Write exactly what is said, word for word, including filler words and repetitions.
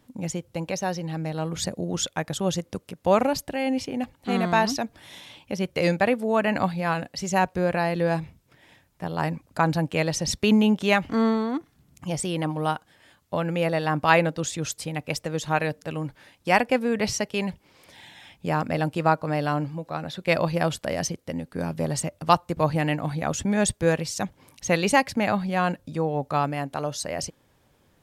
Ja sitten kesäisinhän meillä on ollut se uusi aika suosittukin porrastreeni siinä heinäpäässä. Mm-hmm. Ja sitten ympäri vuoden ohjaan sisäpyöräilyä, tällainen kansankielessä spinningiä. Mm-hmm. Ja siinä mulla on mielellään painotus just siinä kestävyysharjoittelun järkevyydessäkin. Ja meillä on kiva, kun meillä on mukana sykeohjausta ja sitten nykyään vielä se wattipohjainen ohjaus myös pyörissä. Sen lisäksi me ohjaan joogaa meidän talossa ja